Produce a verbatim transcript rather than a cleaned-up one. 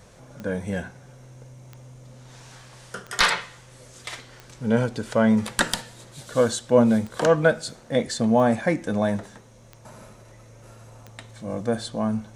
down here. We now have to find the corresponding coordinates, x and y, height and length, for this one